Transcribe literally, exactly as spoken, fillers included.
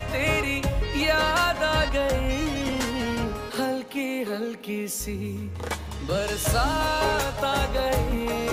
तेरी याद आ गई, हल्की हल्की सी बरसात आ गई।